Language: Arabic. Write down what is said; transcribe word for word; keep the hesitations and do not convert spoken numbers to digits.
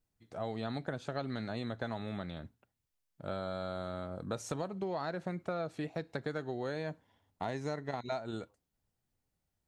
او يعني ممكن اشتغل من اي مكان عموما يعني. أه بس برضو عارف انت في حتة كده جوايا عايز ارجع. لا لا.